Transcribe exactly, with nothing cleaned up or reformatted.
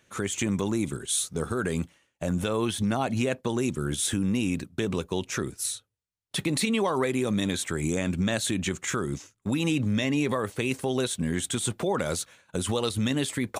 Christian believers, the hurting, and those not yet believers who need biblical truths. To continue our radio ministry and message of truth, we need many of our faithful listeners to support us, as well as ministry